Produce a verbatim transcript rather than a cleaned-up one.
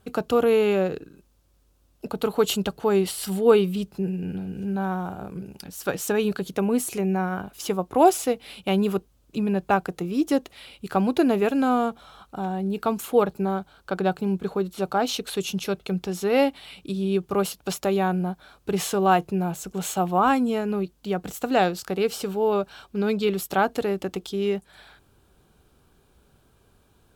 которые, у которых очень такой свой вид на свои какие-то мысли на все вопросы, и они вот именно так это видят, и кому-то, наверное, некомфортно, когда к нему приходит заказчик с очень четким ТЗ и просит постоянно присылать на согласование. Ну, я представляю, скорее всего, многие иллюстраторы — это такие